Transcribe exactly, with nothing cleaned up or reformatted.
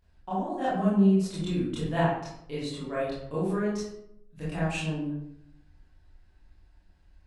All that one needs to do to that is to write over it the caption,